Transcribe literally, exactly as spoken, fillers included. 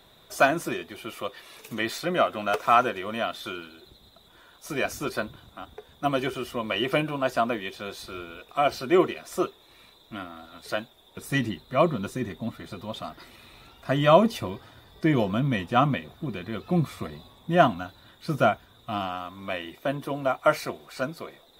三次，也就是说每十秒钟呢，它的流量是四点四帧啊。那么就是说每一分钟呢，相当于是是二十六点四嗯升。C T 标准的 C T 供水是多少？它要求对我们每家每户的这个供水量呢，是在啊、呃、每分钟的二十五升左右。